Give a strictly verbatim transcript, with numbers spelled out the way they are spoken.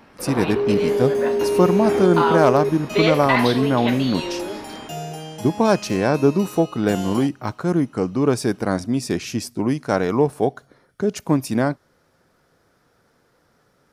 de pirită, sfărmată în prealabil până la mărimea unei nuci. După aceea dădu foc lemnului, a cărui căldură se transmise șistului, care luă foc, căci conținea